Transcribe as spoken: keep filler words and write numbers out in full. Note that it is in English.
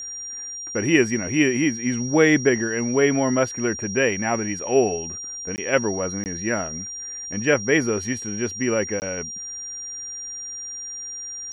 But he is, you know, he he's he's way bigger and way more muscular today, now that he's old, than he ever was when he was young. And Jeff Bezos used to just be like a